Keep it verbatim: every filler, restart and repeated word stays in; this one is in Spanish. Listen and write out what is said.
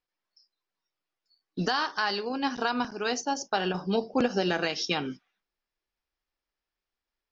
Da algunas ramas gruesas para los músculos de la región.